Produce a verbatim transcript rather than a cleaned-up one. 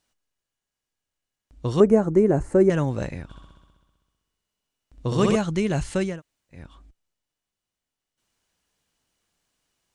Regardez la feuille à l'envers. Regardez la feuille à l'envers.